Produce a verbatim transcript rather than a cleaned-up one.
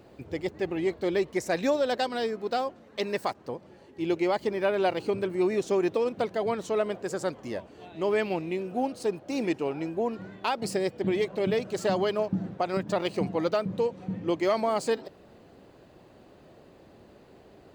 de que este proyecto de ley que salió de la Cámara de Diputados es nefasto y lo que va a generar en la región del Biobío, sobre todo en Talcahuano, solamente cesantía. No vemos ningún centímetro, ningún ápice de este proyecto de ley que sea bueno para nuestra región. Por lo tanto, lo que vamos a hacer